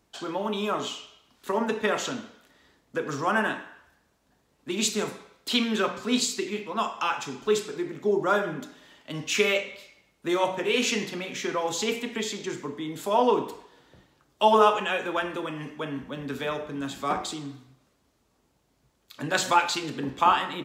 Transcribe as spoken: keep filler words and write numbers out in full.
with my own ears from the person that was running it. They used to have teams of police that used, well, not actual police, but they would go round and check the operation to make sure all safety procedures were being followed. All that went out the window when, when, when developing this vaccine. And this vaccine's been patented